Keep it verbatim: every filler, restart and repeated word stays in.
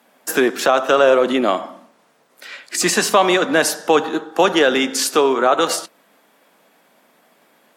Přátelé, rodino, chci se s vámi dnes podělit s tou radostí,